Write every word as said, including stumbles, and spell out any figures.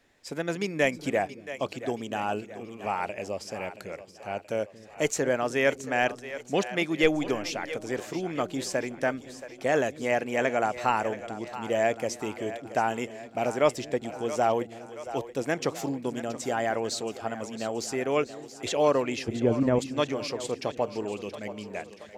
Szerintem ez mindenkire, aki dominál, vár ez a szerepkör. Tehát uh, egyszerűen azért, mert most még ugye újdonság. Tehát azért Froome-nak is szerintem kellett nyernie legalább három túrt, mire elkezdték őt utálni. Bár azért azt is tegyük hozzá, hogy ott az nem csak Froome dominanciájáról szólt, hanem az Ineoséről, és arról is, hogy az Ineos nagyon sokszor csapatból oldott meg mindent.